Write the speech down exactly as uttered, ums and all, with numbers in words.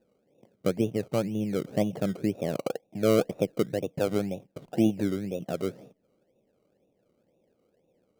But this does not mean that some countries are more affected by the government of school balloons than others.